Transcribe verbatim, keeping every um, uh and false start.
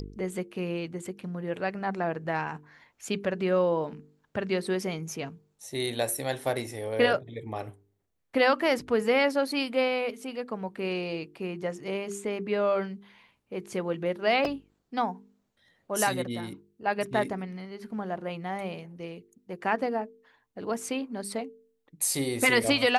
Desde que, desde que murió Ragnar, la verdad, sí perdió, perdió su esencia. Sí, lástima el fariseo, eh, Creo, el hermano. creo que después de eso sigue, sigue como que, que ya este Bjorn eh, se vuelve rey. No, o Lagertha. Sí, Lagertha sí, también es como la reina de, de, de Kattegat, algo así, no sé. sí, Pero sí, yo sigamos.